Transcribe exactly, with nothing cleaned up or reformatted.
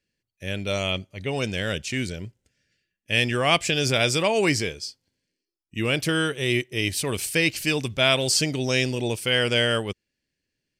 And uh, I go in there, I choose him, and your option is, as it always is, you enter a, a sort of fake field of battle, single lane little affair there with